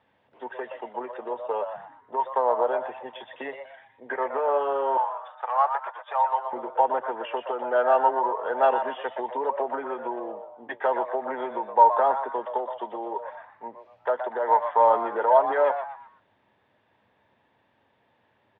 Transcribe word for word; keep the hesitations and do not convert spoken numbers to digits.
Тук всеки футболист е доста, доста надарен технически. Града, страната като цяло много ми допаднаха, защото е една, много, една различна култура, по-близо до, би казал, по-близо до балканската, отколкото до, както бях в Нидерландия.